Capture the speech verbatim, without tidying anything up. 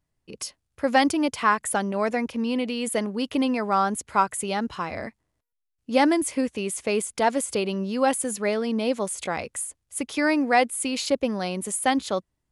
preventing attacks on northern communities and weakening Iran's proxy empire. Yemen's Houthis face devastating U S Israeli naval strikes, securing Red Sea shipping lanes essential